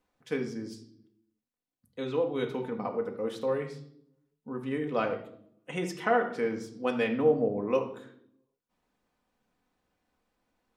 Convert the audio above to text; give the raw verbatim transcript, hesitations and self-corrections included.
because is it was what we were talking about with the Ghost Stories review. Like, his characters, when they're normal, look